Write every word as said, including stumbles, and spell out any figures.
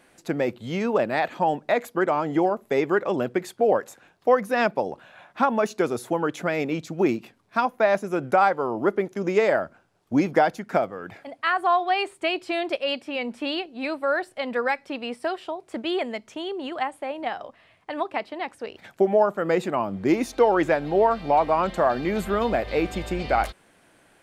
to make you an at-home expert on your favorite Olympic sports. For example, how much does a swimmer train each week? How fast is a diver ripping through the air? We've got you covered. And as always, stay tuned to A T and T, U-verse, and DirecTV Social to be in the Team U S A Know. And we'll catch you next week. For more information on these stories and more, log on to our newsroom at A T T dot com.